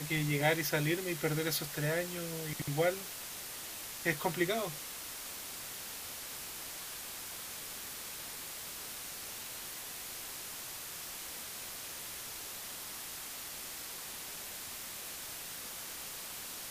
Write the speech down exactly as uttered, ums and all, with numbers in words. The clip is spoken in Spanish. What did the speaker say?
que llegar y salirme y perder esos tres años igual es complicado.